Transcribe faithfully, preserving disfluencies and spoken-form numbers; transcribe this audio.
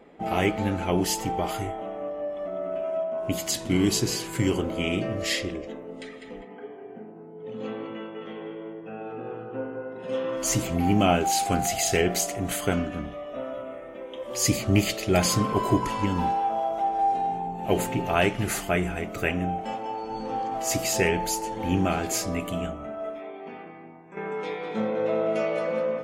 eigenen Haus die Wache. Nichts Böses führen je im Schild. Sich niemals von sich selbst entfremden, sich nicht lassen okkupieren, auf die eigene Freiheit drängen, sich selbst niemals negieren.